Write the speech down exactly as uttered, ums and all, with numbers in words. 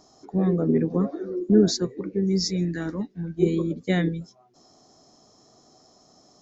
kubangamirwa n'urusaku rw'imizindaro mu gihe yiryamiye